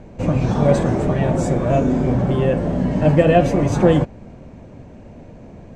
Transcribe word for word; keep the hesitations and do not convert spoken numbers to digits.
from Western France, so that would be it. I've got absolutely straight